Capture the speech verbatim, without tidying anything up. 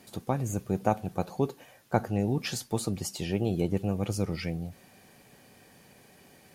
выступали за поэтапный подход как наилучший способ достижения ядерного разоружения.